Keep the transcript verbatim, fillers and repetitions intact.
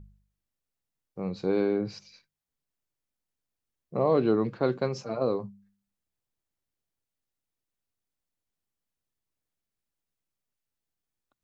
Entonces, no, yo nunca he alcanzado.